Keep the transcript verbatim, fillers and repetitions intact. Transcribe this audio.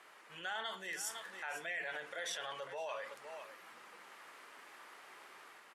None of these had made an impression on the boy.